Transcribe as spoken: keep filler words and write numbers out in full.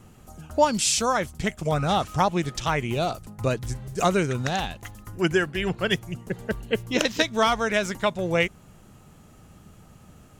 Well, I'm sure I've picked one up, probably to tidy up. But other than that. Would there be one in here? Yeah, I think Robert has a couple weight.